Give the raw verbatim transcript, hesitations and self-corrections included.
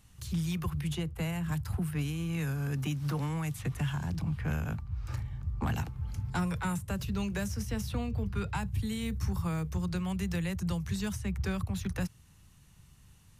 équilibre budgétaire à trouver, euh, des dons, et cetera. Donc euh, voilà. Un, un statut donc d'association qu'on peut appeler pour, euh, pour demander de l'aide dans plusieurs secteurs, consultation